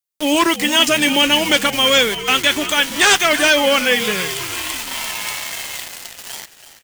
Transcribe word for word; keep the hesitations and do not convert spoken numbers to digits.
Uhuru Kenyatta ni mwanaume kama wewe, angekukanyaga hujawahi uone ile.